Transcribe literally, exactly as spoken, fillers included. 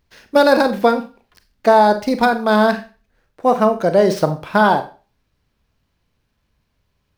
มาแล้วท่านฟังกาที่ผ่านมาพวกเขาก็ได้สัมภาษณ์